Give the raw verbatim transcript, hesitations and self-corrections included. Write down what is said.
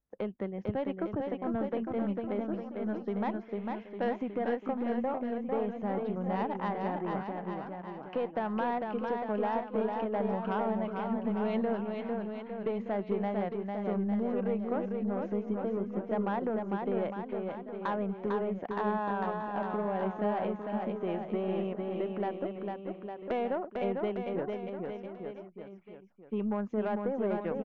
el telesférico cuesta unos veinte mil pesos, no estoy mal, pero sí te recomiendo desayunar allá arriba. Que tamal, que chocolate, que la almojábana, que el buñuelo, desayuna allá arriba, son muy ricos. No sé si te gusta el tamal o si te aventures a, a probar esa exquisitez de, de plato, pero es delicioso. Sí, Monserrate Bello,